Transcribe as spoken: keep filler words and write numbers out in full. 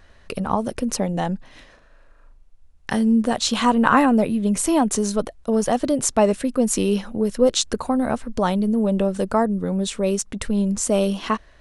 in all that concerned them, and that she had an eye on their evening seances was evidenced by the frequency with which the corner of her blind in the window of the garden room was raised between, say, half